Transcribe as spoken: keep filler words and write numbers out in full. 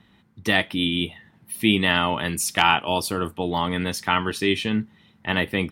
Decky, Finau, and Scott all sort of belong in this conversation. And I think